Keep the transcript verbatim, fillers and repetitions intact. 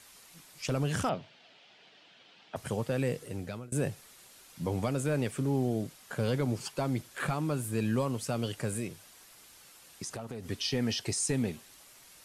של המרחב. הבחירות האלה הן גם על זה. במובן הזה אני אפילו כרגע מופתע מכמה זה לא הנושא המרכזי. הזכרת את בית שמש כסמל